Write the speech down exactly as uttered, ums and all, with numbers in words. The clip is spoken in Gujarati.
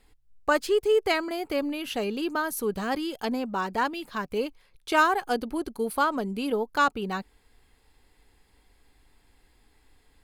પછીથી તેમણે તેમની શૈલીમાં સુધારી અને બાદામી ખાતે ચાર અદભુત ગુફા મંદિરો કાપી નાખ્યા.